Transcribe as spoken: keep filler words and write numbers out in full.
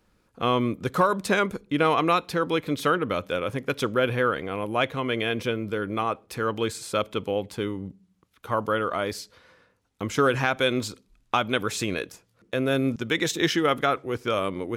Um, the carb temp, you know, I'm not terribly concerned about that. I think that's a red herring. On a Lycoming engine, they're not terribly susceptible to carburetor ice. I'm sure it happens. I've never seen it. And then the biggest issue I've got with um, with